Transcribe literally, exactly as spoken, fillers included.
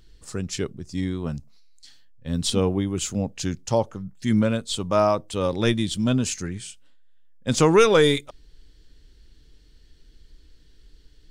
friendship with you, and and so we just want to talk a few minutes about uh, ladies' ministries. And so really